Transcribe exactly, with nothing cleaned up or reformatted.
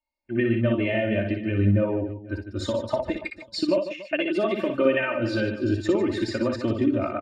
really know the area. I didn't really know the, the sort of topic so much, and it was only from going out as a as a tourist we said, let's go do that.